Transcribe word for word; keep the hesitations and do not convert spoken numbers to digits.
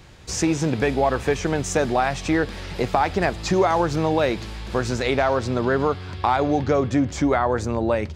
Seasoned big water fisherman said last year, if I can have two hours in the lake versus eight hours in the river, I will go do two hours in the lake.